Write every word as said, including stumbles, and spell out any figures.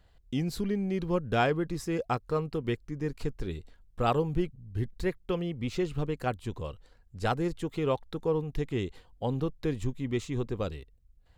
Insulin নির্ভর ডায়াবেটিসে আক্রান্ত ব্যক্তিদের ক্ষেত্রে প্রারম্ভিক ভিট্রেক্টমি বিশেষভাবে কার্যকর, যাদের চোখে রক্তক্ষরণ থেকে অন্ধত্বের ঝুঁকি বেশি হতে পারে।